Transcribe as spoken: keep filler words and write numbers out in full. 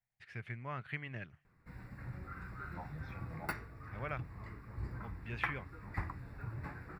Est-ce que ça fait de moi un criminel? Non, bien sûr que non. Ben voilà. Donc, bien sûr.